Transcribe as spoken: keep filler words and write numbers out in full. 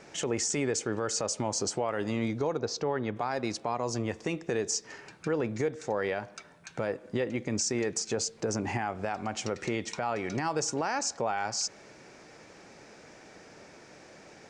actually see this reverse osmosis water. You know, you go to the store and you buy these bottles and you think that it's really good for you, but yet you can see it just doesn't have that much of a pH value. Now this last glass